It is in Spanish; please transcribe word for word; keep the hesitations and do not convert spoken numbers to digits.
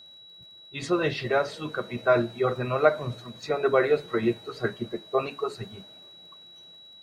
Hizo de Shiraz su capital y ordenó la construcción de varios proyectos arquitectónicos allí.